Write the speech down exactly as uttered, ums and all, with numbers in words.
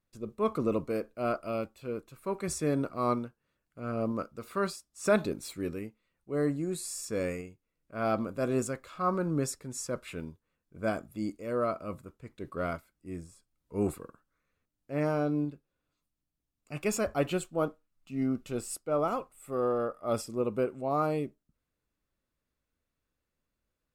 to the book a little bit uh, uh, to, to focus in on um, the first sentence, really, where you say um, that it is a common misconception that the era of the pictograph is over. And I guess I, I just want you to spell out for us a little bit why